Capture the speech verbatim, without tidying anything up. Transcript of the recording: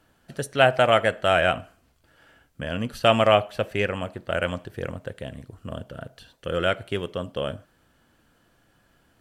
Sitten, sitten lähdetään rakentamaan ja meillä on niin Samaraksa firmakin tai remonttifirma tekee niin noita. Et toi oli aika kivuton toi.